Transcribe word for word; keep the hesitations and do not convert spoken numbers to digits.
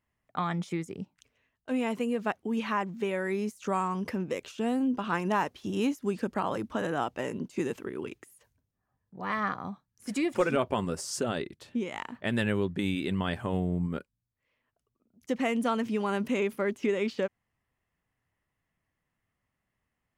on Choosy? I mean, I think if we had very strong conviction behind that piece, we could probably put it up in two to three weeks. Wow. So do you have put to... it up on the site? Yeah. And then it will be in my home. Depends on if you want to pay for a two-day shipping.